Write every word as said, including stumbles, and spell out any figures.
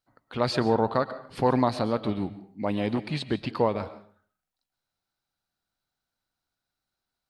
Klase borrokak forma aldatu du, baina edukiz betikoa da.